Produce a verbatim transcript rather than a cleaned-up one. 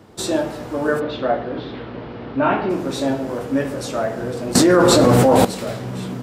percent were rear-foot strikers, nineteen percent were mid-foot strikers, and zero percent were forefoot strikers.